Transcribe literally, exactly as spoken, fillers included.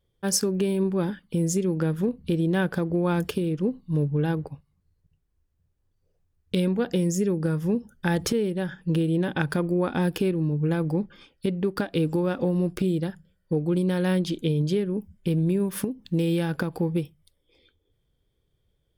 Maaso g'embwa enzirugavu erina akaguwa akeeru mu bulago. Embwa enzirugavu ate era ng'erina akaguwa akeeru mu bulago edduka egoba omupiira ogulina langi enjeru, emmyufu n'eya kakobe.